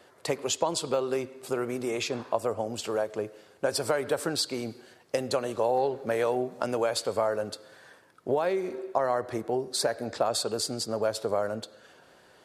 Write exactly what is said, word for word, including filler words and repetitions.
take responsibility for the remediation of their homes directly. Now, it's a very different scheme in Donegal, Mayo and the west of Ireland. Why are our people second-class citizens in the west of Ireland?